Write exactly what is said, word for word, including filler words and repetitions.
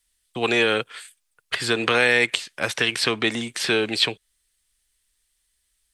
Tourné euh, Prison Break, Astérix et Obélix, euh, Mission